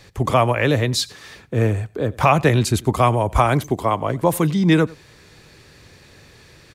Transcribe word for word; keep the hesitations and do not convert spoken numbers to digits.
programmer, alle hans øh, pardannelsesprogrammer og paringsprogrammer. Ikke? Hvorfor lige netop